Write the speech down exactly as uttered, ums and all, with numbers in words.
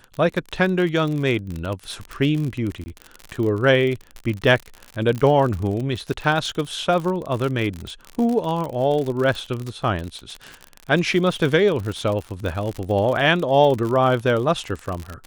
like a tender young maiden of supreme beauty, to array, bedeck, and adorn whom is the task of several other maidens, who are all the rest of the sciences, and she must avail herself of the help of all, and all derive their lustre from her.